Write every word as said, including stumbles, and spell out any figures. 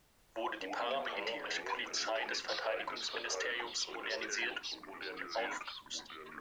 wurde die paramilitärische Polizei des Verteidigungsministeriums modernisiert und aufgelöst.